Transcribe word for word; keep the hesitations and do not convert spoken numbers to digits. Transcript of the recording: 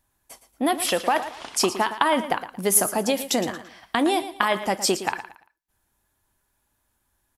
Na przykład chica alta, wysoka dziewczyna, a nie alta chica.